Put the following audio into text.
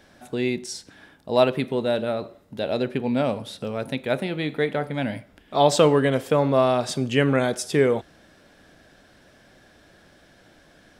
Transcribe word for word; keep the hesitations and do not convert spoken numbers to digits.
Athletes, a lot of people that uh, that other people know. So I think I think it'll be a great documentary. Also, we're gonna film uh, some gym rats too.